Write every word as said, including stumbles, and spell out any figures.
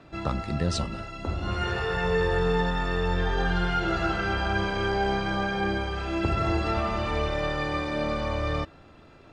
dank in der Sonne.